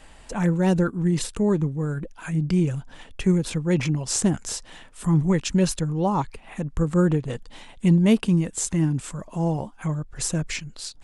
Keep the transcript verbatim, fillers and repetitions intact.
I rather restore the word idea to its original sense, from which Mister Locke had perverted it, in making it stand for all our perceptions.